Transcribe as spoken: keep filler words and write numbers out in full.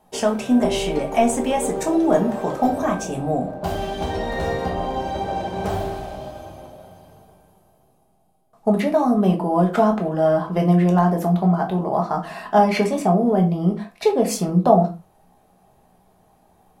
收听的是 S B S 中文普通话节目。我们知道美国抓捕了委内瑞拉的总统马杜罗哈，呃，首先想问问您，这个行动